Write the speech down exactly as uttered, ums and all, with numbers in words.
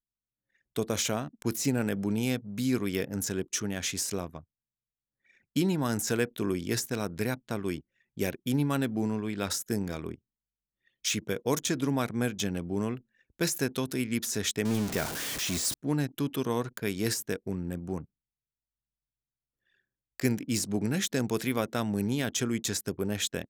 Tot așa, puțină nebunie biruie înțelepciunea și slava. Inima înțeleptului este la dreapta lui, iar inima nebunului la stânga lui. Și pe orice drum ar merge nebunul, peste tot îi lipsește mintea și spune tuturor că este un nebun. Când izbucnește împotriva ta mânia celui ce stăpânește,